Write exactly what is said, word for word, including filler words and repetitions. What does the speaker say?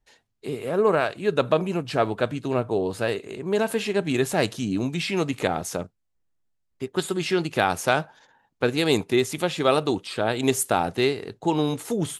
E allora io da bambino già avevo capito una cosa e, e me la fece capire, sai chi? Un vicino di casa. E questo vicino di casa praticamente si faceva la doccia in estate con un fusto